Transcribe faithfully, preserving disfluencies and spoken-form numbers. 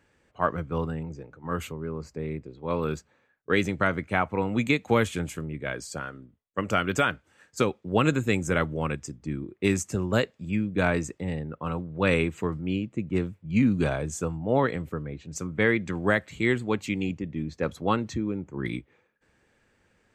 apartment buildings and commercial real estate, as well as raising private capital. And we get questions from you guys time from time to time. So one of the things that I wanted to do is to let you guys in on a way for me to give you guys some more information, some very direct, here's what you need to do, steps one, two, and three,